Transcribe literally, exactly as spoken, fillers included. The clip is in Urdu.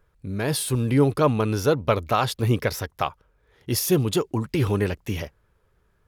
میں سُنڈیوں کا منظر برداشت نہیں کر سکتا، اس سے مجھے الٹی ہونے لگتی ہے۔